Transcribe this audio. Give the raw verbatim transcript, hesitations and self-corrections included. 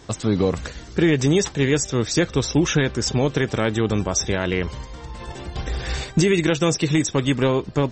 Здравствуй, Егор. Привет, Денис. Приветствую всех, кто слушает и смотрит радио «Донбасс Реалии». Девять гражданских лиц погибли,